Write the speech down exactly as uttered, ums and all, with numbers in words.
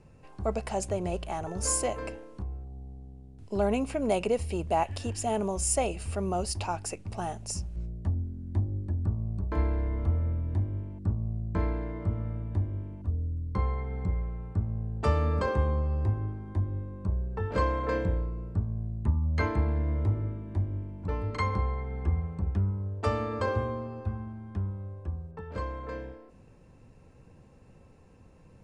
or because they make animals sick. Learning from negative feedback keeps animals safe from most toxic plants.